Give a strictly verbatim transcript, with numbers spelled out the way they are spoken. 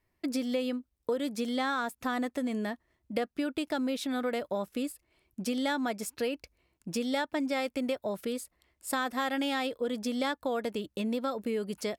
ജില്ലയും ഒരു ജില്ലാ ആസ്ഥാനത്ത് നിന്ന് ഡെപ്യൂട്ടി കമ്മീഷണറുടെ ഓഫീസ്, ജില്ലാ മജിസ്ട്രേറ്റ്, ജില്ലാ പഞ്ചായത്തിന്റെ ഓഫീസ്, സാധാരണയായി ഒരു ജില്ലാ കോടതി എന്നിവ ഉപയോഗിച്ച്